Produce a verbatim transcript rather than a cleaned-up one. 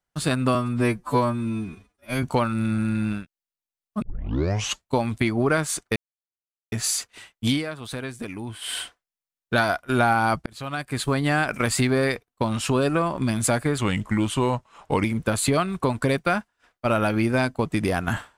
en donde con, eh, con, con figuras eh, es, guías o seres de luz. La, la persona que sueña recibe consuelo, mensajes o incluso orientación concreta para la vida cotidiana.